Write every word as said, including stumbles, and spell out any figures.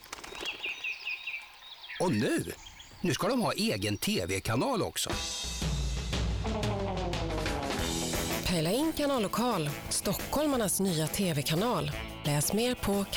Och nu, nu ska de ha egen tv-kanal också. Pejla in kanallokal, Stockholmarnas nya tv-kanal. Läs mer på